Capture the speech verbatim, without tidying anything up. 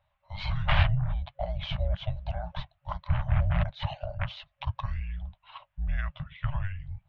They included all sorts of drugs like rewards, horse, cocaine, meth, heroin,